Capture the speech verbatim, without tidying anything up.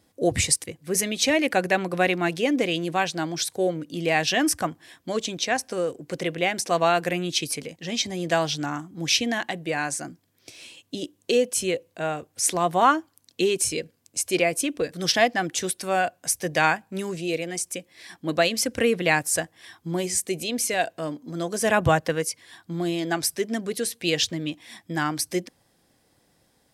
обществе. Вы замечали, когда мы говорим о гендере, неважно о мужском или о женском, мы очень часто употребляем слова-ограничители. Женщина не должна, мужчина обязан. И эти э, слова, эти стереотипы внушают нам чувство стыда, неуверенности. Мы боимся проявляться, мы стыдимся э, много зарабатывать, мы, нам стыдно быть успешными, нам стыдно